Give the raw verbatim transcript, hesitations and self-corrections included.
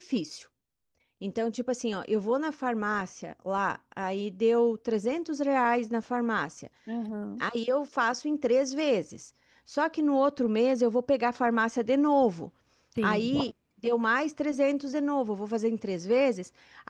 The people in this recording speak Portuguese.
benefício. Então, tipo assim, ó, eu vou na farmácia lá, aí deu trezentos reais na farmácia. Uhum. Aí eu faço em três vezes. Só que no outro mês eu vou pegar a farmácia de novo. Sim. Aí deu mais trezentos de novo, eu vou fazer em três vezes.